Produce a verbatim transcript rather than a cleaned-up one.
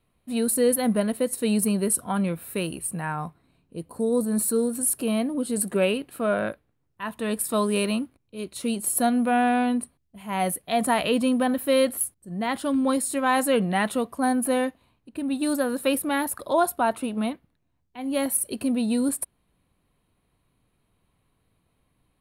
Uses and benefits for using this on your face. Now, it cools and soothes the skin, which is great for after exfoliating. It treats sunburns, it has anti-aging benefits, it's a natural moisturizer, natural cleanser. It can be used as a face mask or a spa treatment. And yes, it can be used